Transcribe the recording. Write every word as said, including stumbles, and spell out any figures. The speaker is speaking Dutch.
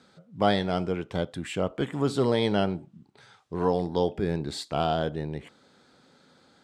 bij een andere tattoo shop. Ik was alleen aan rondlopen in de stad en ik